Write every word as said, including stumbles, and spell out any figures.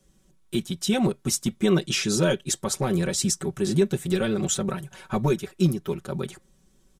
Эти темы постепенно исчезают из послания российского президента Федеральному собранию. Об этих и не только об этих